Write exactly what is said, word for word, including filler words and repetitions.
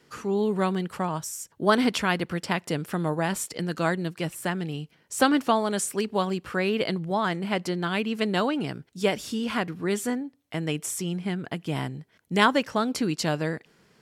cruel Roman cross. One had tried to protect him from arrest in the Garden of Gethsemane. Some had fallen asleep while he prayed, and one had denied even knowing him. Yet he had risen, and they'd seen him again. Now they clung to each other,